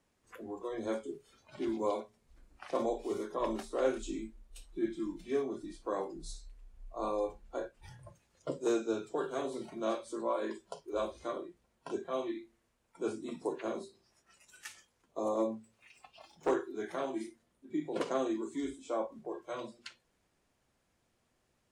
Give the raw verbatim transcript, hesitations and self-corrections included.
And we're going to have to, to uh, come up with a common strategy to, to deal with these problems. Uh, I, the, the Port Townsend cannot survive without the county. The county doesn't need Port Townsend. Um, Port, the county, the people in the county refuse to shop in Port Townsend.